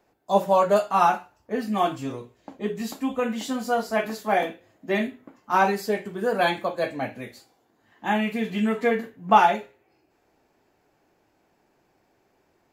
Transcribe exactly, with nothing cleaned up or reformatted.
of order R is non-zero. If these two conditions are satisfied, then R is said to be the rank of that matrix, and it is denoted by